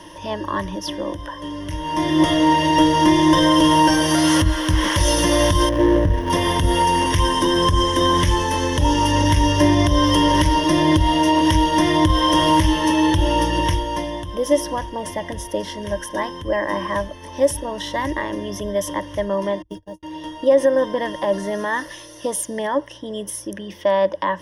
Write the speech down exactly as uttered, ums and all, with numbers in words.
him on his robe. This is what my second station looks like, where I have his lotion. I'm using this at the moment because he has a little bit of eczema. His milk, he needs to be fed after